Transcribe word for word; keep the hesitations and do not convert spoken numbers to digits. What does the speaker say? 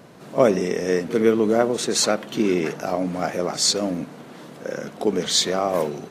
Olha, em primeiro lugar, você sabe que há uma relação comercial